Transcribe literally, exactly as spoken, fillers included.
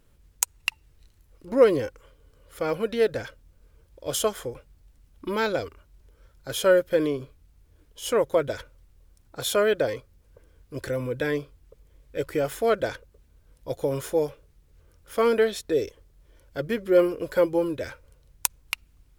Bronya, fa ahodie da, Osofo, Malam, Asɔrepani, Sorokoda, Asɔredan, Nkramodan, Akuafoɔ da, Ɔkɔmfo, Founders Day, Abibrem Nkabom da.